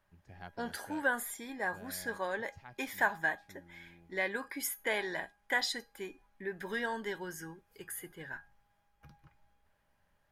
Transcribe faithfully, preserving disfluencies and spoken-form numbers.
On trouve ainsi la rousserolle effarvate, la locustelle tachetée, le bruant des roseaux, et cetera.